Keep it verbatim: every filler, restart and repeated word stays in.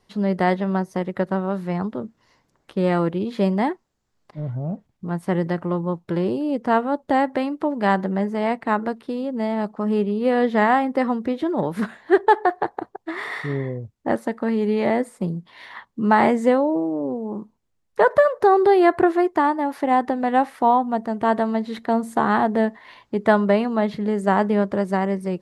continuidade a uma série que eu tava vendo, que é a Origem, né? Uhum. Uma série da Globoplay, e tava até bem empolgada, mas aí acaba que, né, a correria eu já interrompi de novo. E, Essa correria é assim. Mas eu tô tentando aí aproveitar, né, o feriado da melhor forma, tentar dar uma descansada e também uma agilizada em outras áreas aí